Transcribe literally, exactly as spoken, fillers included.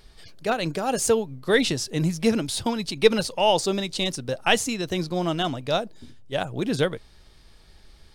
God, and God is so gracious, and he's given them so many, given us all so many chances. But I see the things going on now. I'm like, God, yeah, we deserve it.